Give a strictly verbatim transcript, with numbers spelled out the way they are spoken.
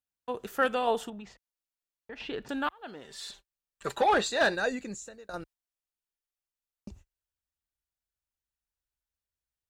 for those who be saying their shit's anonymous. Of course, yeah. Now you can send it on.